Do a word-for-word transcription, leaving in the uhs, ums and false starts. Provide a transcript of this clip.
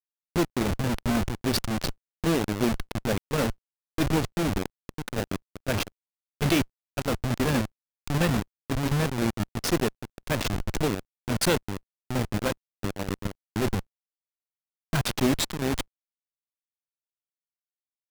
Attitudes towards